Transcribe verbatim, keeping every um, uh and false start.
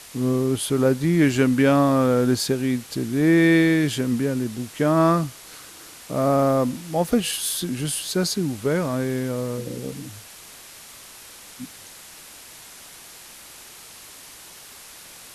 Euh, cela dit, j'aime bien euh, les séries de télé, j'aime bien les bouquins. Euh, en fait, je, suis je suis assez ouvert, hein, et euh,